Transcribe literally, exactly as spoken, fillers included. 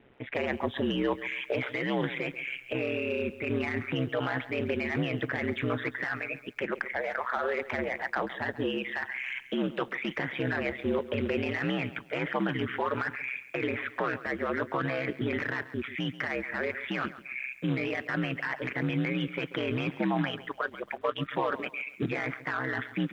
que habían consumido este dulce, eh, tenían síntomas de envenenamiento, que habían hecho unos exámenes y que lo que se había arrojado era que había la causa de esa intoxicación había sido envenenamiento. Eso me lo informa el escolta, yo hablo con él y él ratifica esa versión. Inmediatamente, ah, él también me dice que en ese momento, cuando yo pongo el informe, ya estaba la